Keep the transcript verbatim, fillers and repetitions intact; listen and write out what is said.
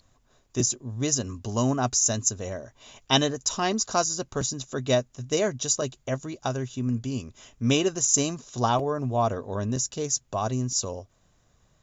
this risen, blown-up sense of air, and it at times causes a person to forget that they are just like every other human being, made of the same flour and water, or in this case, body and soul.